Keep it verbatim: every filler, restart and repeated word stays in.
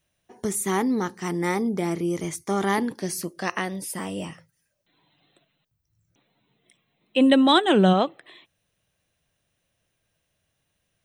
Pesan makanan dari restoran kesukaan saya. In the monologue,